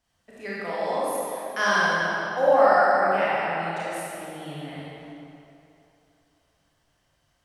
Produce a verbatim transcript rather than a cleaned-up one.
With your goals? Um, or or again, are you just being